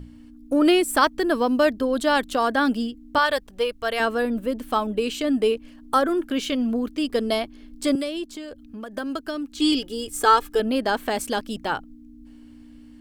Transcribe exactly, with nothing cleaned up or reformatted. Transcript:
उ'नें सत्त नवंबर दो ज्हार चौदां गी भारत दे पर्यावरणविद् फाउंडेशन दे अरुण कृष्णमूर्ति कन्नै चेन्नई च मदंबक्कम झील गी साफ करने दा फैसला कीता।